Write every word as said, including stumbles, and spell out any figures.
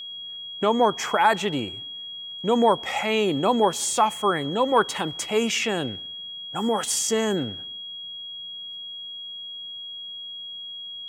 No more tragedy, no more pain, no more suffering, no more temptation, no more sin.